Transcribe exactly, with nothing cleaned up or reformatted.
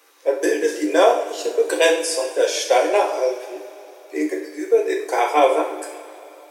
Er bildet die nördliche Begrenzung der Steiner Alpen gegenüber dem Karawanken.